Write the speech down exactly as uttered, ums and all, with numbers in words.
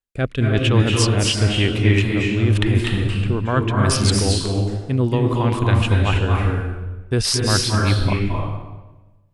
Captain Mitchell had snatched at the occasion of leave-taking to remark to Missus Gold in a low confidential mutter, "This marks an epoch."